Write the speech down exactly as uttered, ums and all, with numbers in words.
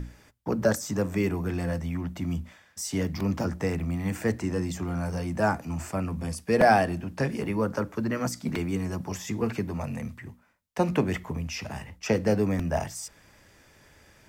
Può darsi davvero che l'era degli ultimi sia giunta al termine, in effetti i dati sulla natalità non fanno ben sperare, tuttavia riguardo al potere maschile viene da porsi qualche domanda in più, tanto per cominciare, cioè da domandarsi: